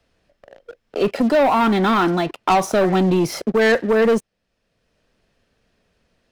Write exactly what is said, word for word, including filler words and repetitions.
it could go on and on. Like, also Wendy's, where where does